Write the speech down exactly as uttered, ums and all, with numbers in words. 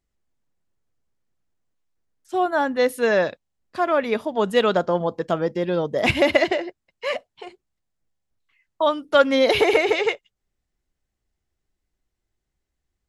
そうなんです。カロリーほぼゼロだと思って食べてるので本当に